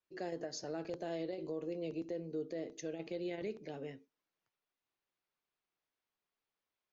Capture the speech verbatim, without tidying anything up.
Kritika eta salaketa ere gordin egiten dute txorakeriarik gabe.